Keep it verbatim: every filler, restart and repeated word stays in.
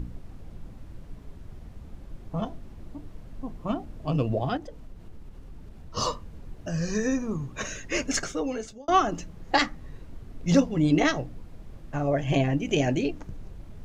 Huh? Huh? On the wand? Oh! It's Clonus wand! Ha! You don't need now. Our handy dandy